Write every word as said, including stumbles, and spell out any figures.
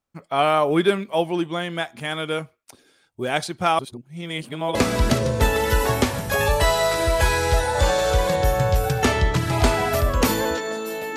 Uh, we didn't overly blame Matt Canada. We actually piled. He needs to get all.